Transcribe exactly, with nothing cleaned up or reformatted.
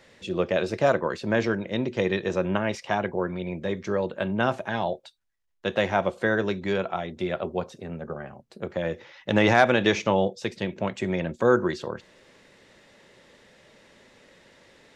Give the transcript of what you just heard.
you look at as a category. So measured and indicated is a nice category, meaning they've drilled enough out that they have a fairly good idea of what's in the ground, okay? And they have an additional sixteen point two million inferred resource.